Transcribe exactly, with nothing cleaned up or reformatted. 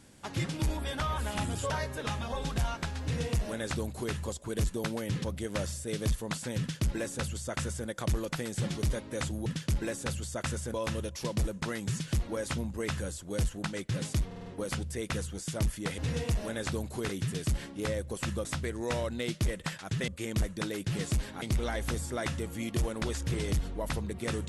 I keep moving on, I'm a fight till I'm a holder. Yeah. Winners don't quit, cause quitters don't win. Forgive us, save us from sin. Bless us with success in a couple of things and protect us. Bless us with success and all know the trouble it brings. Words won't break us, words will make us. Words will take us with some fear. Yeah. Winners don't quit, haters. Yeah, cause we got spit raw naked. I think game like the Lakers. I think life is like Davido and Wizkid. While from the ghetto